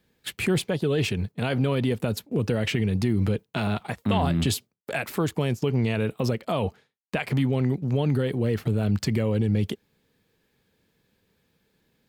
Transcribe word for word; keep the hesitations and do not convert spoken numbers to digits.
It's pure speculation, and I have no idea if that's what they're actually going to do. But uh, I thought, mm-hmm. just at first glance looking at it, I was like, oh, that could be one one great way for them to go in and make it